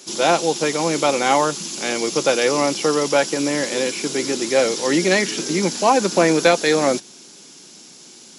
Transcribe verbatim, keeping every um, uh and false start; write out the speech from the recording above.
That will take only about an hour, and we put that aileron servo back in there, and it should be good to go. Or you can actually you can fly the plane without the aileron.